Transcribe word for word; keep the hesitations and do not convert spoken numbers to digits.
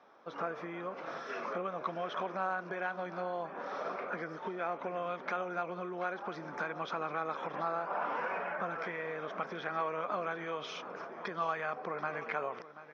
Está decidido, pero bueno, como es jornada en verano y no hay que tener cuidado con el calor en algunos lugares, pues intentaremos alargar la jornada para que los partidos sean a horarios que no haya problema del calor.